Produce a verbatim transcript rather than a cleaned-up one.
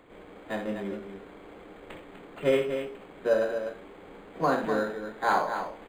and then you take the plunger out.